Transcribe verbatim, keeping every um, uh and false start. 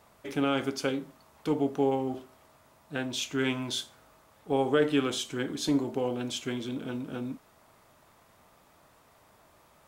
You can either take double ball end strings or regular string, single ball end strings, and, and, and